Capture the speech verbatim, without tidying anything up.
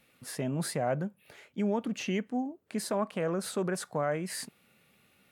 ser enunciada, e um outro tipo que são aquelas sobre as quais